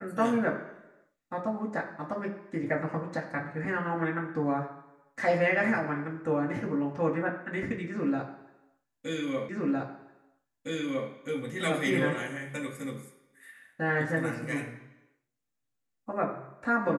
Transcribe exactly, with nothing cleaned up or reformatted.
มันต้องมีแบบเราต้องรู้จักเราต้องมีกิจกรรมทำความรู้จักกันคือให้น้องๆมาแนะนำตัวใครแพ้ก็ให้ออกมาแนะนำตัวนี่คือบทลงโทษที่มันอันนี้คือดีที่สุดละเออแบบที่สุดละเออแบบเออเหมือนที่เราเคยดูนะสนุกสนุกใช่สนุกสนุกกันเพราะแบบถ้าบท